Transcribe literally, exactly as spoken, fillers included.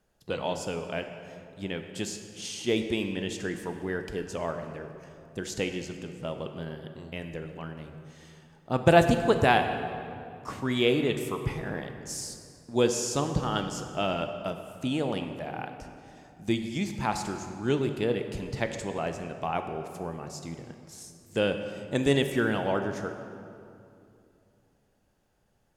but also at, you know, just shaping ministry for where kids are in their, their stages of development mm-hmm. and their learning. Uh, but I think what that created for parents was sometimes a, a feeling that the youth pastor's really good at contextualizing the Bible for my students. The and then if you're in a larger church,